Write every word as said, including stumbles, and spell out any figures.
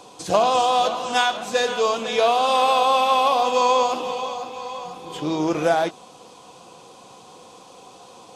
ساد نبض دنیا و تو رگ